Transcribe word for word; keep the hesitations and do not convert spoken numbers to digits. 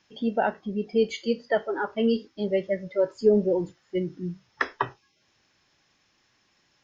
Kognitive Aktivität stets davon abhängig, in welcher Situation wir uns befinden.